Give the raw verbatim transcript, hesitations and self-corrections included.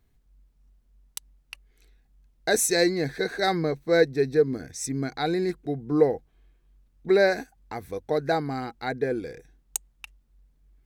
Esiae nye xexea me ƒe dzedzeme si me alilikpo blɔ kple avekɔ dama aɖe le.